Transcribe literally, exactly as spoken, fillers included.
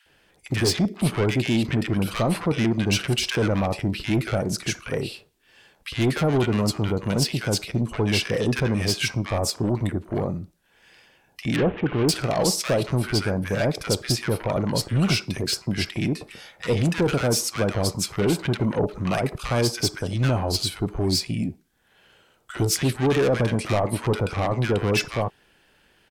In der siebten Folge gehe ich mit dem in Frankfurt lebenden Schriftsteller Martin Pielka ins Gespräch. Pielka wurde neunzehnhundertneunzig als Kind polnischer Eltern im hessischen Bad Boden geboren. Die erste größere Auszeichnung für sein Werk, das bisher vor allem aus lyrischen Texten besteht, erhielt er bereits zweitausendzwölf mit dem Open-Mic-Preis des Berliner Hauses für Poesie. Kürzlich wurde er bei den Klagenfurter Tagen der deutschsprachigen